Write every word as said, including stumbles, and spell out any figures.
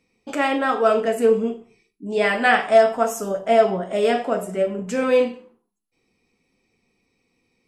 Kaina wangaze hu nia na ekoso ewo eye court dem during